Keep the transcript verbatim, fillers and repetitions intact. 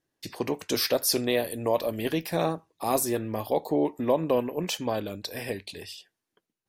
Die Produkte stationär in Nordamerika, Asien, Marokko, London und Mailand erhältlich.